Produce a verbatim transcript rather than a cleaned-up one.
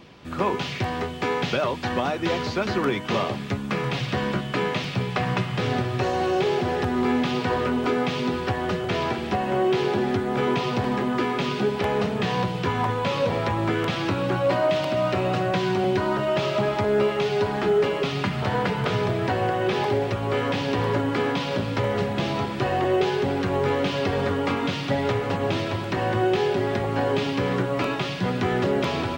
Coach, belts by the Accessory Club.